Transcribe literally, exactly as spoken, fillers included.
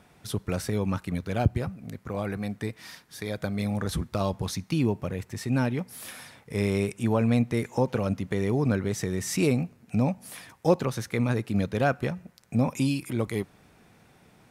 versus placebo más quimioterapia. Eh, probablemente sea también un resultado positivo para este escenario. Eh, igualmente otro anti-P D uno, el B C D cien, ¿no? Otros esquemas de quimioterapia, ¿no? Y lo que